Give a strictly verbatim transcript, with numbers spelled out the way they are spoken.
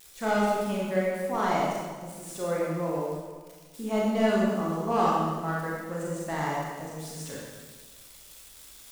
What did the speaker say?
Charles became very quiet as the story unrolled. He had known all along that Margaret was as bad as her sister.